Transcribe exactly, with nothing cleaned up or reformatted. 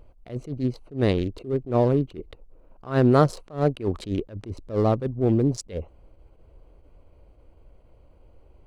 as it is for me to acknowledge it. I am thus far guilty of this beloved woman's death.